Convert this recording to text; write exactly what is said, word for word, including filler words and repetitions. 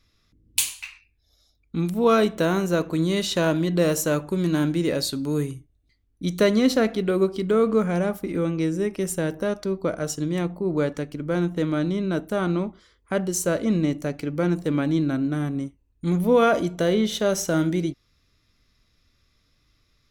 Mvua itaanza kunyesha mida ya saa kumi na mbili asubuhi. Itanyesha kidogo kidogo halafu iongezeke saa tatu kwa asilimia kubwa takribani themanini na tano hadi saa nne takribani themanini na nane. Mvua itaisha saa mbili.